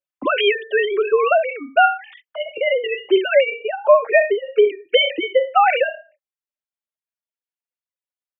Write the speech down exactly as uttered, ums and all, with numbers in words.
Valjastuisiko sulla vimpaa? Erityisesti naisia konkreettisesti, miksi se taida?